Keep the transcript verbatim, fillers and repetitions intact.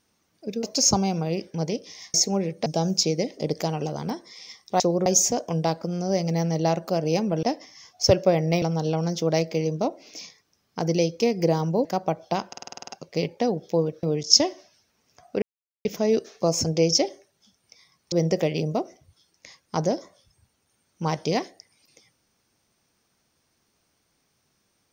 ഒരു കുറച്ച് സമയം മതി റൈസും കൂടി ഇട്ട് ദം ചെയ്ത് എടുക്കാനുള്ളതാണ്. ചോറ് റൈസ് ഉണ്ടാക്കുന്നത് എങ്ങനെയാണെന്ന് എല്ലാവർക്കും അറിയാം. വളരെ സ്വല്പം എണ്ണയിൽ നല്ലോണം ചൂടായി കഴിയുമ്പോൾ അതിലേക്ക് ഗ്രാമ്പൂ പട്ട ഒക്കെ ഇട്ട് ഉപ്പ് ഇട്ട് ഒഴിച്ച് ഒരു ഫിഫ്റ്റി ഫൈവ് പെർസെൻറ്റേജ് വെന്ത് കഴിയുമ്പോൾ അത് മാറ്റുക.